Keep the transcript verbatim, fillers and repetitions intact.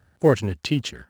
fortunate teacher.